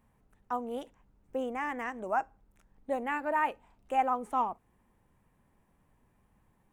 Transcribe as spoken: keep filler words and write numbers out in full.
เอางี้ปีหน้านะหรือว่าเดือนหน้าก็ได้แกลองสอบ